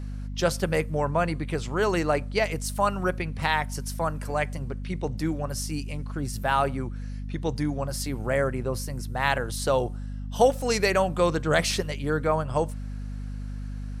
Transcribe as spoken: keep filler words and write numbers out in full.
just to make more money, because really, like, yeah, it's fun ripping packs, it's fun collecting, but people do want to see increased value. People do want to see rarity. Those things matter. So hopefully they don't go the direction that you're going. Hopefully